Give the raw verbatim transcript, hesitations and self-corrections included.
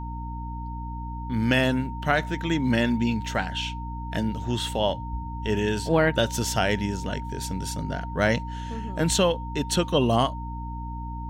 men, practically men being trash, and whose fault it is or, that society is like this and this and that, right? Mm-hmm. And so it took a lot